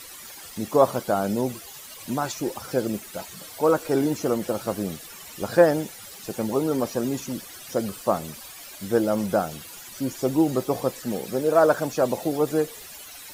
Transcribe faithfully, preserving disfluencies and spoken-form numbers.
מכוח התענוג, משהו אחר נפתח. כל הכלים שלו מתרחבים. לכן, כשאתם רואים למשל מישהו צגפן ולמדן, שהוא סגור בתוך עצמו, ונראה לכם שהבחור הזה